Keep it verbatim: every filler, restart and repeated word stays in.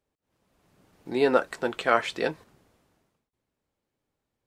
Ní an ac den cearstaíonn.